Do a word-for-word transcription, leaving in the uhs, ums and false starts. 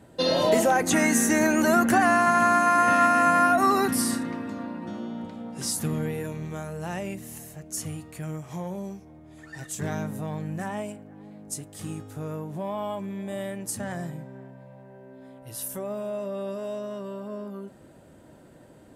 It's like chasing the clouds. The story of my life. I take her home. I drive all night to keep her warm, and time is frozen.